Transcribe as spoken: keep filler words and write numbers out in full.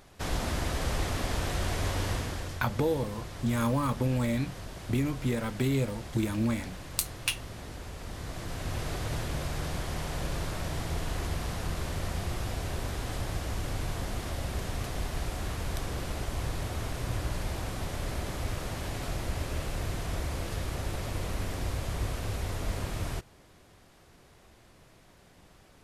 Aboro nyawa abongwen bino pyera abiro wi angwen.